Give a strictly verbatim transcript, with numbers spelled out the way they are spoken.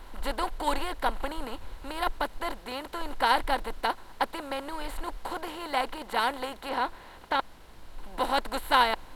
ਜਦੋਂ courier company ਨੇ ਮੇਰਾ ਪੱਤਰ ਦੇਣ ਤੋਂ ਇਨਕਾਰ ਕਰ ਦਿੱਤਾ ਅਤੇ ਮੈਨੂੰ ਇਸ ਨੂੰ ਖੁਦ ਹੀ ਲੈ ਕੇ ਜਾਣ ਲਈ ਕਿਹਾ ਤਾਂ ਬਹੁਤ ਗੁੱਸਾ ਆਇਆ।